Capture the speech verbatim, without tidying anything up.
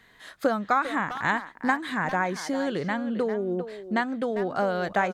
เฟืองก็หานั่งหารายชื่อหรือนั่งดูนั่งดูเอ่อราย